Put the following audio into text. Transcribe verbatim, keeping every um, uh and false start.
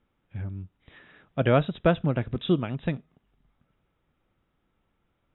Øhm, og det er også et spørgsmål, der kan betyde mange ting.